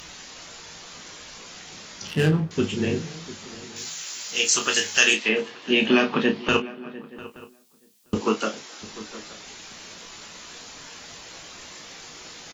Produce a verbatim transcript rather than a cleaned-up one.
चलो कुछ नहीं, एक सौ पचहत्तर ही थे, एक लाख पचहत्तर होता।